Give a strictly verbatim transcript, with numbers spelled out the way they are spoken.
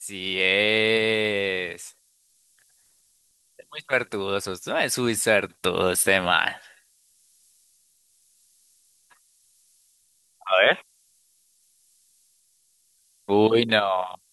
Sí es. Muy suertudoso. No es muy suertudo este man. A ver. Uy, no.